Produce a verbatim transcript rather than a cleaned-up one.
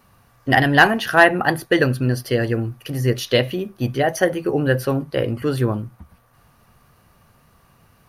In einem langen Schreiben ans Bildungsministerium kritisiert Steffi die derzeitige Umsetzung der Inklusion.